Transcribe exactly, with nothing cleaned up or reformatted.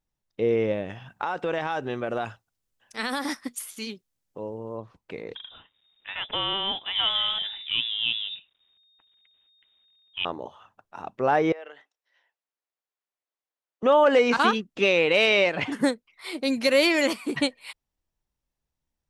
Eh, ah, tú eres admin, ¿verdad? Ah, sí. Ok. Vamos a player. No le di Ah, sin querer. increíble.